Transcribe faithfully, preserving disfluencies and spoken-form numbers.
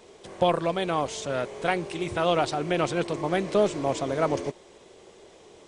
por lo menos eh, tranquilizadoras, al menos en estos momentos. Nos alegramos por